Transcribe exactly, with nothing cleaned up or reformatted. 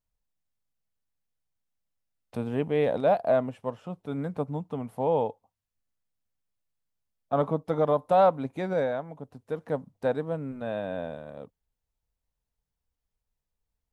تدريب ايه؟ لا مش باراشوت ان انت تنط من فوق. انا كنت جربتها قبل كده يا عم، كنت بتركب تقريبا آه،